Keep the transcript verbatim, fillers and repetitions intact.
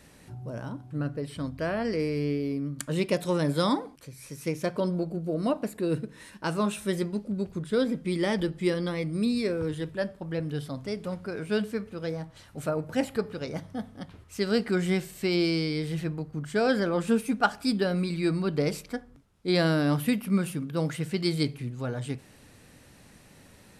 Voilà, je m'appelle Chantal et j'ai quatre-vingts ans. C'est, c'est, ça compte beaucoup pour moi parce que avant je faisais beaucoup beaucoup de choses et puis là depuis un an et demi euh, j'ai plein de problèmes de santé donc euh, je ne fais plus rien, enfin ou presque plus rien. C'est vrai que j'ai fait, j'ai fait beaucoup de choses. Alors je suis partie d'un milieu modeste et euh, ensuite je me suis, donc j'ai fait des études. Voilà, j'ai